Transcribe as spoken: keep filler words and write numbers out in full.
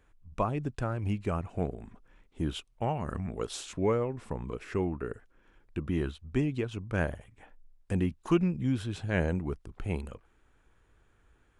By the time he got home, his arm was swelled from the shoulder to be as big as a bag, and he couldn't use his hand with the pain of it.